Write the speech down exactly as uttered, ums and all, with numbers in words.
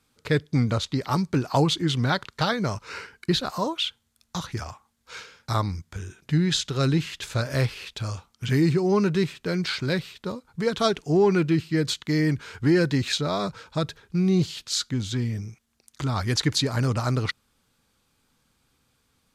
Ketten, dass die Ampel aus ist, merkt keiner. Ist er aus? Ach ja. Ampel, düsterer Lichtverächter, seh ich ohne dich denn schlechter? Werd halt ohne dich jetzt gehen, wer dich sah, hat nichts gesehen. Klar, jetzt gibt's die eine oder andere